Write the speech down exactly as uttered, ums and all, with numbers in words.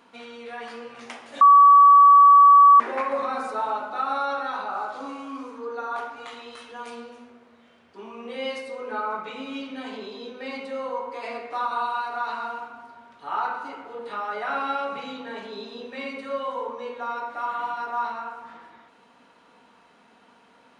तुमने सुना भी नहीं मैं जो कहता रहा, हाथ उठाया भी नहीं मैं जो मिलाता रहा।